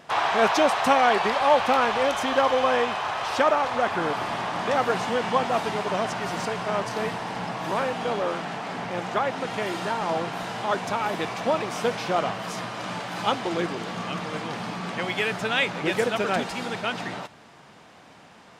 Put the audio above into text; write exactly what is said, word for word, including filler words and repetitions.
has just tied the all-time N C double A shutout record. Mavericks win one nothing over the Huskies of Saint Cloud State. Ryan Miller and Dryden McKay now are tied at twenty-six shutouts. Unbelievable. Unbelievable. Can we get it tonight against the number two team in the country?